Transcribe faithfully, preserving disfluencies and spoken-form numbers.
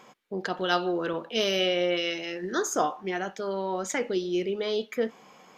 un capolavoro. E non so, mi ha dato, sai, quei remake.